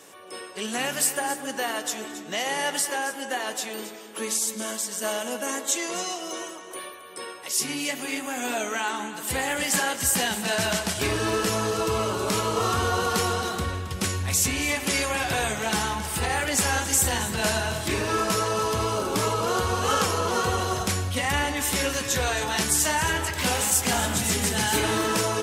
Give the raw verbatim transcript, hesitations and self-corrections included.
It'll never start without you, never start without you. Christmas is all about you. I see everywhere around the fairies of December. You, I see everywhere around the fairies of December. You, can you feel the joy when Santa Claus is coming to town?